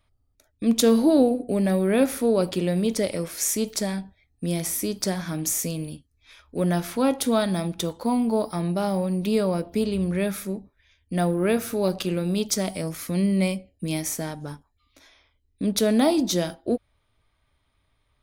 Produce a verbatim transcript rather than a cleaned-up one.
Mto huu una urefu wa kilomita elfu sita mia sita hamsini. Unafuatwa na mto Kongo ambao ndio wa pili mrefu na urefu wa kilomita elfu nne mia saba. Mto Niger